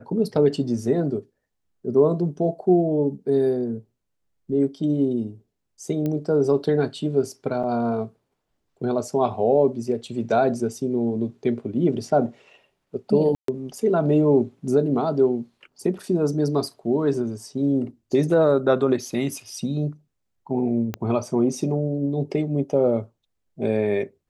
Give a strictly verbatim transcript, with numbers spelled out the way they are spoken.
Como eu estava te dizendo, eu ando um pouco é, meio que sem muitas alternativas para com relação a hobbies e atividades assim no, no tempo livre, sabe? Eu tô, Sim. sei lá, meio desanimado. Eu sempre fiz as mesmas coisas assim, desde a da adolescência, assim, com, com relação a isso, e não, não tenho muita